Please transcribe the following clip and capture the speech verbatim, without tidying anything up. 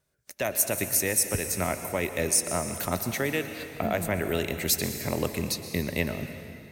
that stuff exists, but it's not quite as um, concentrated. I, I find it really interesting to kind of look into in, in on.